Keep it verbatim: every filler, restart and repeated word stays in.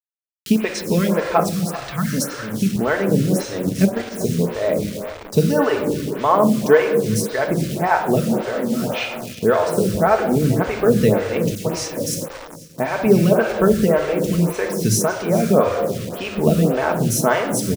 Keep exploring the cosmos of TARDIS and keep learning and listening every single day. To Lily, Mom, Drake, and Scrappy the Cat love you very much. They're all so proud of you and happy birthday on May twenty-sixth. A happy eleventh birthday on May twenty-sixth to Santiago. Keep loving math and science with